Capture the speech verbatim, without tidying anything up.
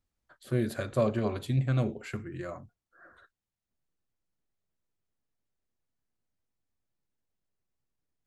所以才造就了今天的我是不一样的。